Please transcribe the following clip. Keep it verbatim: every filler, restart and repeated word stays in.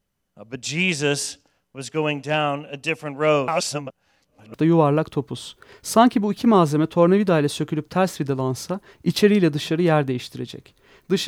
Uh, but Jesus was going down a different road. Yuvarlak topuz. Sanki bu iki malzeme tornavida ile sökülüp ters vidalansa içeri ile dışarı yer değiştirecek. Dış